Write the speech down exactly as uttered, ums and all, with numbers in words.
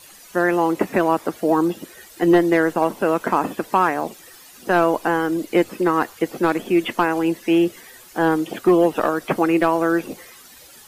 very long to fill out the forms, and then there's also a cost to file. So um, it's not it's not a huge filing fee. Um, schools are twenty dollars